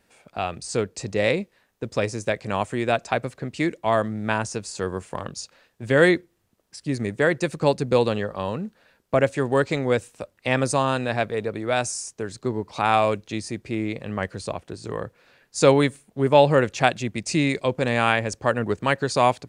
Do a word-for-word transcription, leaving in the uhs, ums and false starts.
Um, so today, the places that can offer you that type of compute are massive server farms. Very, excuse me, very difficult to build on your own. But if you're working with Amazon, they have A W S, there's Google Cloud, G C P, and Microsoft Azure. So we've we've all heard of ChatGPT. OpenAI has partnered with Microsoft.